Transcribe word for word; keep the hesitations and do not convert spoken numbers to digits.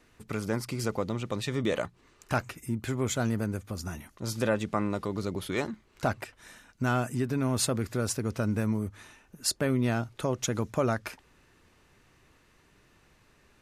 prezydenckich zakładam, że pan się wybiera. Tak, i przypuszczalnie będę w Poznaniu. Zdradzi pan, na kogo zagłosuje? Tak, na jedyną osobę, która z tego tandemu spełnia to, czego Polak